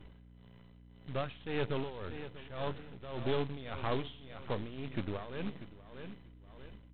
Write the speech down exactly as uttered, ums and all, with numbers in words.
Thus saith the Lord, shalt thou build me a house for me to dwell in?